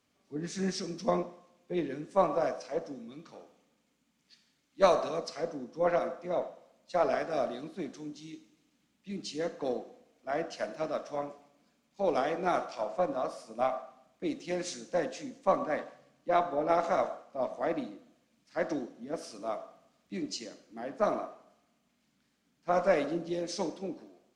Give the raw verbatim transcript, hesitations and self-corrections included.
浑身生疮，被人放在财主门口，要得财主桌上掉下来的零碎充饥，并且狗来舔他的疮。后来那讨饭的死了，被天使带去放在亚伯拉罕的怀里，财主也死了，并且埋葬了。他在阴间受痛苦，